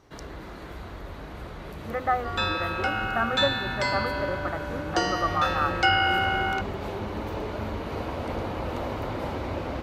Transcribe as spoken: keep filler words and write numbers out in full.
இரண்டாயிரத்தி இரண்டில் தமிழன் என்ற தமிழ் திரைப்படத்தில் அறிமுகமானார்.